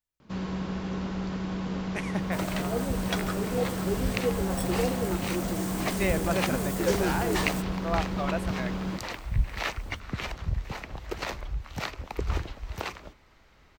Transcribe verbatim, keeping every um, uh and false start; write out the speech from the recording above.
Sí, es más estratégico. Ay, no, abrázame aquí.